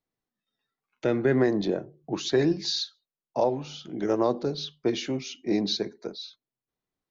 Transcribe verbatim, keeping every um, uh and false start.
També menja ocells, ous, granotes, peixos i insectes.